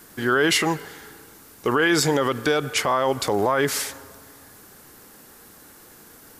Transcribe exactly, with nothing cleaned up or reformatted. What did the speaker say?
Transfiguration, the raising of a dead child to life,